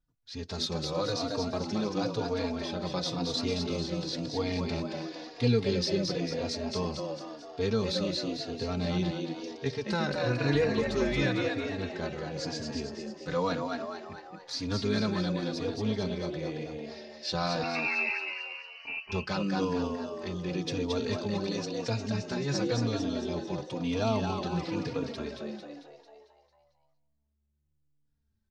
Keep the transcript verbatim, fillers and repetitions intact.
Si estás solo. Ahora si compartís los gastos, bueno, ya capaz son doscientos, doscientos cincuenta, que es lo que siempre hacen todos. Pero sí, sí, se te van a ir. Es que está, en realidad el costo de vida no es caro en ese sentido. Pero bueno, si no tuviéramos la universidad pública, creo que ya tocando el derecho de igualdad, es como que le, estás, le estaría sacando la, la oportunidad a un montón de gente para estudiar.